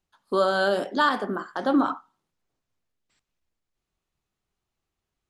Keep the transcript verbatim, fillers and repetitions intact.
和辣的、麻的嘛。